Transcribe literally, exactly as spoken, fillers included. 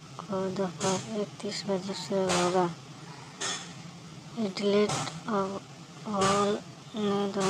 को दोपहर एक तीस बजे शुरू होगा। एडिलेड ओवल ने